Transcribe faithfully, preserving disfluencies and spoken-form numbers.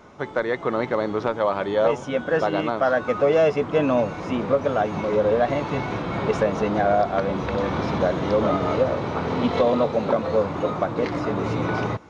¿Afectaría económicamente? O sea, ¿se bajaría pues siempre la sí, ganancia? ¿Para qué te voy a decir que no? Sí, porque la mayoría de la gente está enseñada a vender cigarrillos y todo lo compran por, por paquetes, es decir,